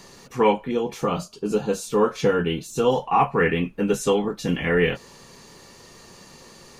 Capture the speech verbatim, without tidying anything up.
Parochial Trust is a historic charity still operating in the Silverton area.